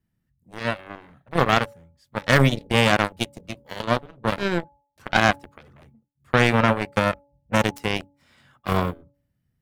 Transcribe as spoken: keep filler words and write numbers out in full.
Yeah, um, I do a lot of things, but every day I don't get to do all of them. But Mm. I have to pray, like pray when I wake up, meditate. Um,